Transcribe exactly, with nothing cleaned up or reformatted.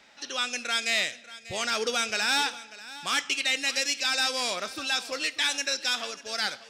வாங்கன்றாங்க. போனா விடுவாங்களா? மாட்டிக்கிட்ட என்ன கதிக்கு ஆளாவும் ரசூலுல்லாஹ் சொல்லிட்டாங்கன்றதுக்காக அவர் போறார்.